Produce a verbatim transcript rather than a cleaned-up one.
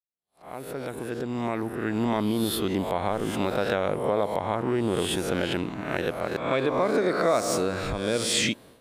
Altfel, dacă vedem numai lucruri, numai minusul din paharul, jumătatea goală a paharului, nu reușim să mergem mai departe. Mai departe de casă a mers și